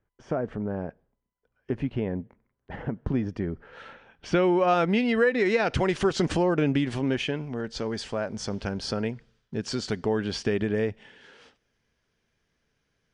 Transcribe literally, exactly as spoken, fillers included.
aside from that, if you can, please do. So uh, Mutiny Radio, yeah, twenty-first in Florida in beautiful Mission, where it's always flat and sometimes sunny. It's just a gorgeous day today.